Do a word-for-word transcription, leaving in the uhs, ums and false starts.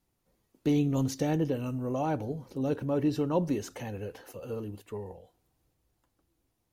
Being non-standard and unreliable, the locomotives were an obvious candidate for early withdrawal.